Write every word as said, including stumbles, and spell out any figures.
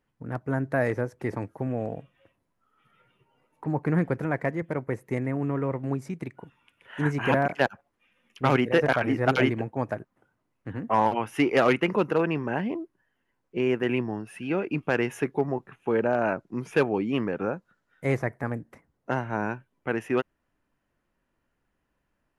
Una planta de esas que son como, como que uno se encuentra en la calle, pero pues tiene un olor muy cítrico. Y ni siquiera, ah, ni ahorita, siquiera se parece ahorita, al, al limón como tal. Uh-huh. Oh, sí, ahorita he encontrado una imagen eh, de limoncillo y parece como que fuera un cebollín, ¿verdad? Exactamente. Ajá, parecido a...